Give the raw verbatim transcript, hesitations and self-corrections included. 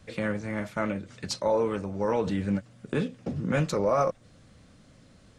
Everything I found, it, it's all over the world even. It meant a lot.